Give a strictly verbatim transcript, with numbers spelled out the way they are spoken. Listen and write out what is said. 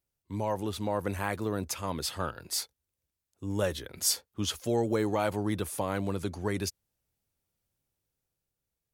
Marvelous Marvin Hagler and Thomas Hearns. Legends, whose four-way rivalry defined one of the greatest